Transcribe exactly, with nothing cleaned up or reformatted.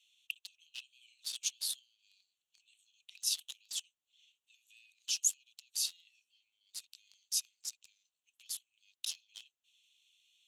Totalement, j'avoue, cette chanson, euh, au niveau de la circulation, il y avait un chauffeur de taxi, et vraiment, c'était un c'est un c'était un une personne, heu, très âgée.